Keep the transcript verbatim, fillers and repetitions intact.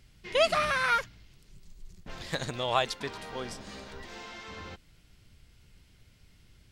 Pika! No high-pitched voice.